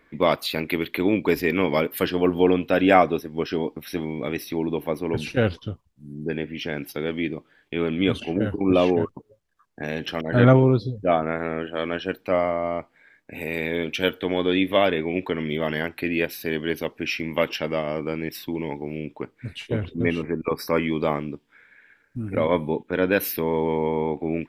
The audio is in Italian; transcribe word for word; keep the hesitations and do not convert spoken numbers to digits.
pazzi, anche perché comunque se no va- facevo il volontariato se, facevo- se avessi voluto fare Eh, solo certo, beneficenza, capito? Io il mio eh, è comunque certo, un lavoro, certo. eh, c'ha una È certa, lavoro sì. una, c'ha una certa, eh, un certo modo di fare, comunque non mi va neanche di essere preso a pesci in faccia da, da nessuno comunque, Eh, certo, nemmeno se certo. lo sto aiutando. Però Mhm. vabbè, per adesso comunque